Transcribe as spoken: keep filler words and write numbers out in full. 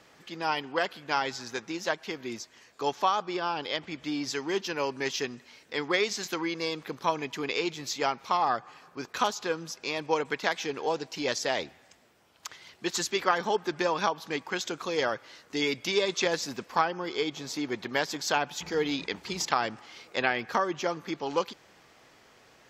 fifty-nine recognizes that these activities go far beyond M P D's original mission and raises the renamed component to an agency on par with Customs and Border Protection or the T S A. Mister Speaker, I hope the bill helps make crystal clear the D H S is the primary agency for domestic cybersecurity in peacetime, and I encourage young people looking